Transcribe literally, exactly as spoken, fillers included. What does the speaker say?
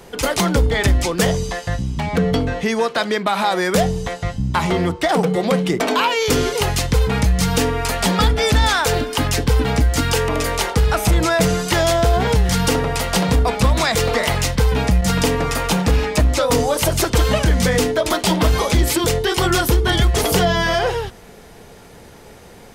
El trago no quieres poner y vos también vas a beber. Ají no es quejo, ¿cómo es que? ¡Ay! ¡Máquina! Así no es que. ¿O cómo es que? Esto es salsa chocolate, lo inventamos en tu marco y si usted no lo hace, yo qué sé.